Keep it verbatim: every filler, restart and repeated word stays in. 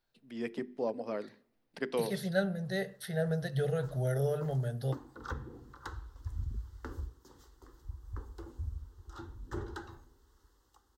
vida que podamos darle entre Es que todos. finalmente, finalmente yo recuerdo el momento